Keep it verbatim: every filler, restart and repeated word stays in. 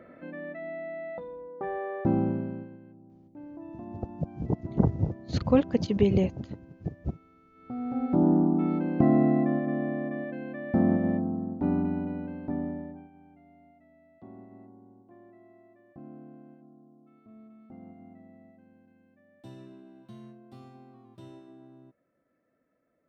Сколько тебе лет?